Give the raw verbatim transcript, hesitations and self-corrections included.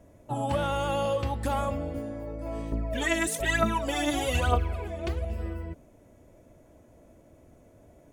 Welcome, please fill me up.